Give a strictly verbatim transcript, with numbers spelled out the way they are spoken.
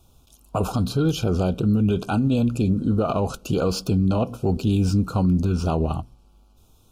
Auf französischer Seite mündet annähernd gegenüber auch die aus dem Nordvogesen kommende Sauer.